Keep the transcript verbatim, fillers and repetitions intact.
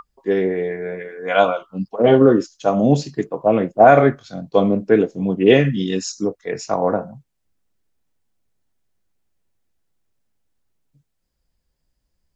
que era de algún pueblo y escuchaba música y tocaba la guitarra y pues eventualmente le fue muy bien y es lo que es ahora, ¿no?